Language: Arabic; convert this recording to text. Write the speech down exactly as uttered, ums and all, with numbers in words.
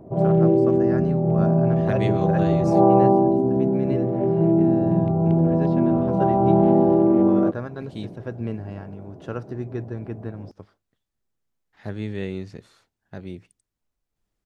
بصراحة يا مصطفى يعني، وأنا متأكد حبيبي والله متأكد يا إن في يوسف. ناس هتستفيد من ال الconversation اللي حصلت دي، وأتمنى الناس اكيد. تستفاد منها يعني، واتشرفت بيك جدا جدا يا مصطفى. حبيبي يا يوسف، حبيبي.